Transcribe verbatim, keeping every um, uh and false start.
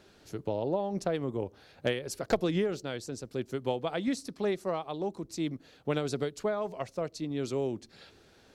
football a long time ago. Uh, it's a couple of years now since I played football, but I used to play for a, a local team when I was about twelve or thirteen years old.